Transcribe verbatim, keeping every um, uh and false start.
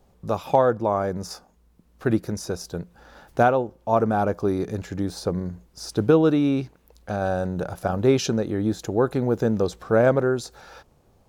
the hard lines pretty consistent. That'll automatically introduce some stability and a foundation that you're used to working within, those parameters.